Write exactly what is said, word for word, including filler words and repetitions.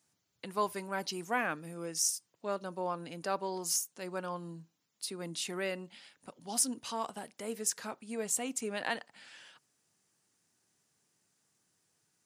involving Rajiv Ram, who was world number one in doubles. They went on to win Turin, but wasn't part of that Davis Cup U S A team. And, and